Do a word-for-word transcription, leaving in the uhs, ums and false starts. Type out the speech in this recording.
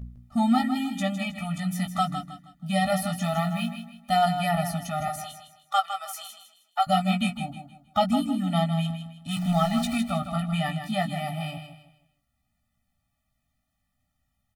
Humour نے جنگ ٹروجن سے قبل گیارہ سو چورانوے تا گیارہ سو چوراسی قبل مسیح اگامیڈے کو قدیم یونان میں ایک معالج کے طور پر بیان کیا گیا ہے۔